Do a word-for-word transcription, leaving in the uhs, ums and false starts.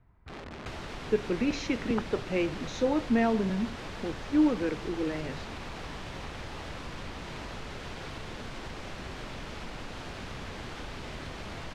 De polysje kriget op heden in soad meldingen oer fjurwurkoerlêzen.